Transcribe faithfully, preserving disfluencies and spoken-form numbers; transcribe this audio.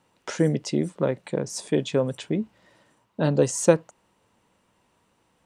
primitive, like uh, sphere geometry, and I set